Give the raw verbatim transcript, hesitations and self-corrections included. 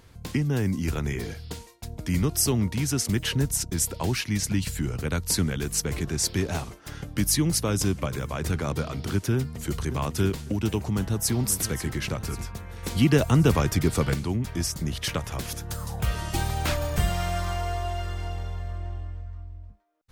Immer in Ihrer Nähe. Die Nutzung dieses Mitschnitts ist ausschließlich für redaktionelle Zwecke des B R bzw. bei der Weitergabe an Dritte, für private oder Dokumentationszwecke gestattet. Jede anderweitige Verwendung ist nicht statthaft.